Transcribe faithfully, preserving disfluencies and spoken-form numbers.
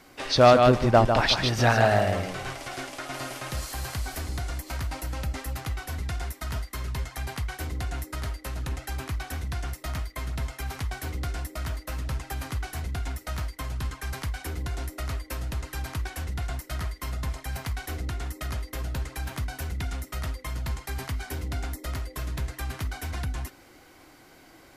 Ciao a tutti da Pasta Design.